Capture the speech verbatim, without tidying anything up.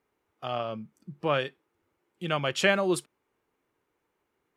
Um, but, you know, my channel was